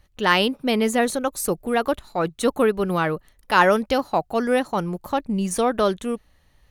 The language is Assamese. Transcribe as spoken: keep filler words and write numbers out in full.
ক্লায়েণ্ট মেনেজাৰজনক চকুৰ আগত সহ্য কৰিব নোৱাৰো কাৰণ তেওঁ সকলোৰে সন্মুখত নিজৰ দলটোৰ